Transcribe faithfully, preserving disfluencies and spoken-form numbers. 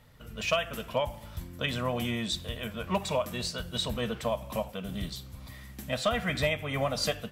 The shape of the clock, these are all used, if it looks like this, this will be the type of clock that it is. Now say for example you want to set the